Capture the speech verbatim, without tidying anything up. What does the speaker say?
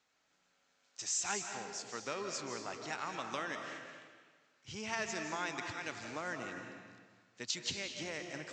Disciples, for those who are like, yeah, I'm a learner. He has in mind the kind of learning that you can't get in a